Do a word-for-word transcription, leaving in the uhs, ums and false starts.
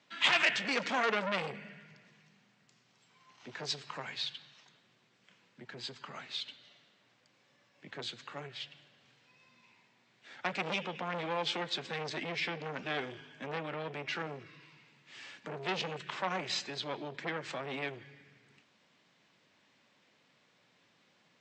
Have it be a part of me. Because of Christ. Because of Christ. Because of Christ. I can heap upon you all sorts of things that you should not do, and they would all be true. But a vision of Christ is what will purify you.